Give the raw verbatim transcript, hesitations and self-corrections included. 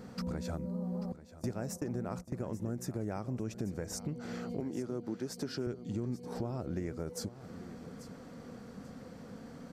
Sprechern. Sie reiste in den achtziger und neunziger Jahren durch den Westen, um ihre buddhistische Yun Hua-Lehre zu